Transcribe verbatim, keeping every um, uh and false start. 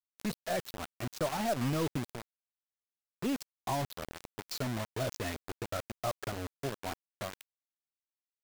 He's excellent, and so I have no concern. He's also somewhat less anxious about the upcoming fourth line.